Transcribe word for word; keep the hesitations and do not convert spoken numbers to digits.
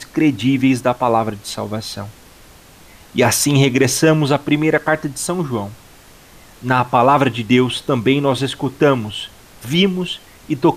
credíveis da palavra de salvação. E assim regressamos à primeira carta de São João. Na palavra de Deus também nós escutamos, vimos e tocamos